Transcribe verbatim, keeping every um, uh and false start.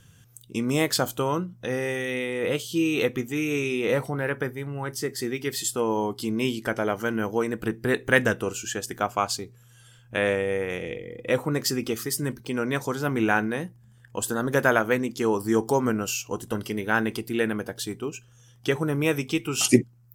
Η μία εξ αυτών ε, έχει, επειδή έχουν ρε παιδί μου έτσι εξειδίκευση στο κυνήγι, καταλαβαίνω εγώ, είναι predators ουσιαστικά φάση. Ε, έχουν εξειδικευθεί στην επικοινωνία χωρίς να μιλάνε, ώστε να μην καταλαβαίνει και ο διοκόμενος ότι τον κυνηγάνε και τι λένε μεταξύ τους, και έχουν μια δική τους